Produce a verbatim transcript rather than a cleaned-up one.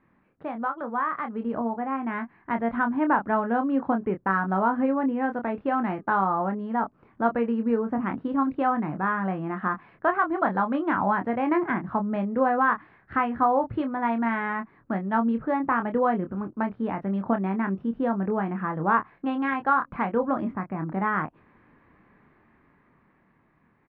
เขียนบล็อกหรือว่าอัดวิดีโอก็ได้นะอาจจะทำให้แบบเราเริ่มมีคนติดตามแล้วว่าเฮ้ยวันนี้เราจะไปเที่ยวไหนต่อวันนี้เราเราไปรีวิวสถานที่ท่องเที่ยวไหนบ้างอะไรอย่างเงี้ยนะคะก็ทำให้เหมือนเราไม่เหงาอ่ะจะได้นั่งอ่านคอมเมนต์ด้วยว่าใครเขาพิมพ์อะไรมาเหมือนเรามีเพื่อนตามมาด้วยหรือบางทีอาจจะมีคนแนะนำที่เที่ยวมาด้วยนะคะหรือว่าง่ายๆก็ถ่ายรูปลง Instagram ก็ได้